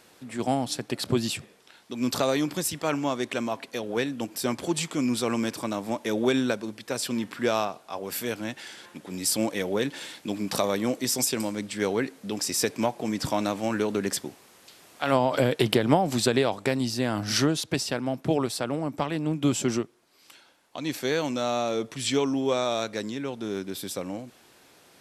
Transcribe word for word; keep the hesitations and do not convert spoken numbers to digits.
durant cette exposition. Donc nous travaillons principalement avec la marque Airwell. Donc c'est un produit que nous allons mettre en avant. Airwell, la réputation n'est plus à, à refaire. Hein. Nous connaissons Airwell. Donc nous travaillons essentiellement avec du Airwell. Donc c'est cette marque qu'on mettra en avant lors de l'expo. Alors euh, également, vous allez organiser un jeu spécialement pour le salon. Parlez-nous de ce jeu. En effet, on a plusieurs lots à gagner lors de, de ce salon.